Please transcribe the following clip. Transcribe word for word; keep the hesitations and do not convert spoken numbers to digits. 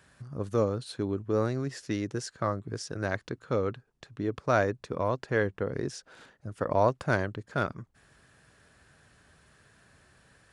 of those who would willingly see this Congress enact a code to be applied to all territories and for all time to come.